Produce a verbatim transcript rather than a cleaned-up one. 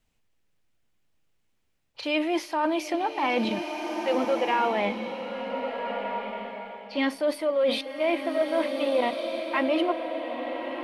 Tive só no ensino médio, segundo grau, é. Tinha sociologia e filosofia. A mesma